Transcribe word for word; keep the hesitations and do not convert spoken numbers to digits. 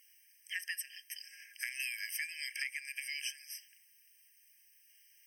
Has been so helpful. I'm really feeling like taking the devotions.